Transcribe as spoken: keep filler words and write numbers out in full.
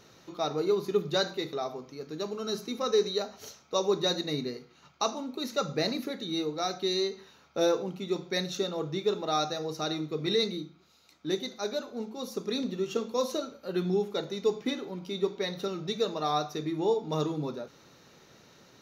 कार्रवाई है वो सिर्फ जज के खिलाफ होती है। तो जब उन्होंने इस्तीफ़ा दे दिया तो अब वो जज नहीं रहे। अब उनको इसका बेनिफिट ये होगा कि उनकी जो पेंशन और दीगर मराहत हैं वो सारी उनको मिलेंगी, लेकिन अगर उनको सुप्रीम जुडिशल काउंसिल रिमूव करती तो फिर उनकी जो पेंशन और दीगर मराहत से भी वो महरूम हो जाती।